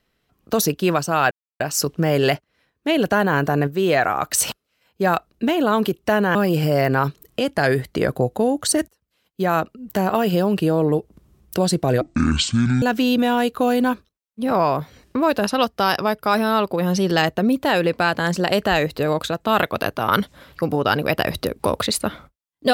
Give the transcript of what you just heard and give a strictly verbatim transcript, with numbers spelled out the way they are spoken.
Tosi kiva saada sut meille, meillä tänään tänne vieraaksi. Ja meillä onkin tänään aiheena etäyhtiökokoukset. Ja tämä aihe onkin ollut tosi paljon esillä viime aikoina. Joo. Voitaisiin aloittaa vaikka ihan alkuun ihan sillä, että mitä ylipäätään sillä etäyhtiökokouksella tarkoitetaan, kun puhutaan niin kuin etäyhtiökokouksista. No